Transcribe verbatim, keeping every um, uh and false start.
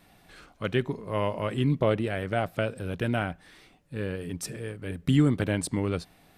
Og, det, og, og InBody er i hvert fald, altså den er øh, en bioimpedansmåler,